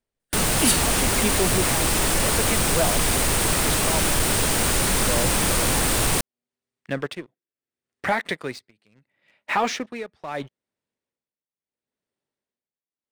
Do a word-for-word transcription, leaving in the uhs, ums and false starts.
people who have significant wealth is problem. So, number two, practically speaking, how should we apply